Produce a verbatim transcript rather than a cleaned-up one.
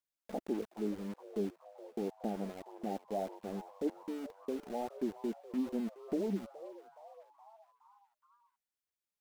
After the Cleveland State four seven at snap last night, thirteen straight losses this season, forty